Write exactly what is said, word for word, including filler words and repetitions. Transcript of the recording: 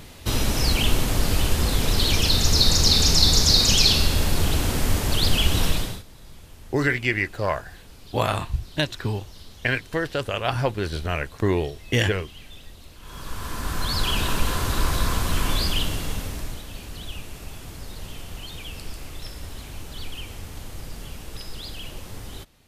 We're going to give you a car. Wow, that's cool. And at first I thought, I hope this is not a cruel yeah. joke.